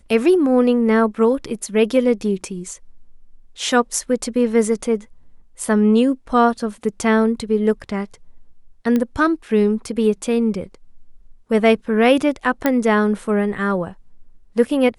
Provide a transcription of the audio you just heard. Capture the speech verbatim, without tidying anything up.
Every morning now brought its regular duties. Shops were to be visited, some new part of the town to be looked at, and the pump room to be attended, where they paraded up and down for an hour, looking at